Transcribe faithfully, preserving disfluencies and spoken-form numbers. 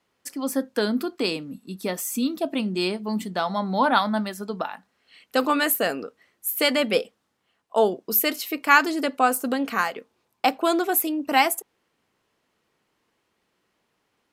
que você tanto teme e que assim que aprender vão te dar uma moral na mesa do bar. Então, começando. C D B, ou o Certificado de Depósito Bancário. É quando você empresta